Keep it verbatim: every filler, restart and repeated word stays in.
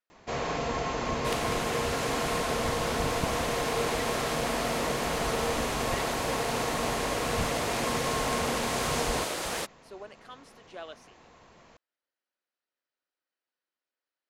So when it comes to jealousy,